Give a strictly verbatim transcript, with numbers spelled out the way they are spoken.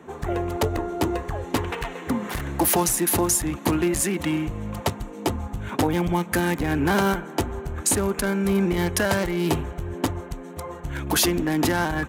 Kufosi fosi kulizidi, oya mwaka jana, sio utani ni hatari, kushinda njaa